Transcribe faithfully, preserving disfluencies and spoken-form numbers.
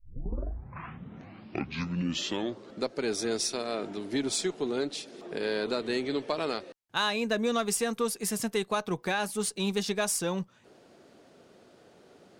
A diminuição da presença do vírus circulante é, da dengue no Paraná. Há ainda mil novecentos e sessenta e quatro casos em investigação.